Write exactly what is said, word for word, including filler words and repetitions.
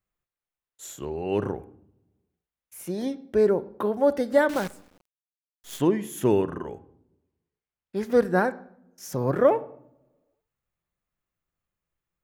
Zorro. Sí, pero ¿cómo te llamas? Soy Zorro. ¿Es verdad? ¿Zorro?